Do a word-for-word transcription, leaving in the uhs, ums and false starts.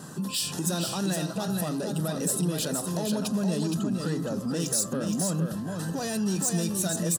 is an online platform that gives an estimation of how much money a YouTube creator makes per month. Why Nix makes an estimation